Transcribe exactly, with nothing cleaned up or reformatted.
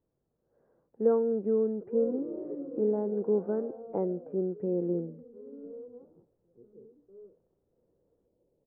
Leong Yoon Pin, Elangovan, and Tin Pei Lin.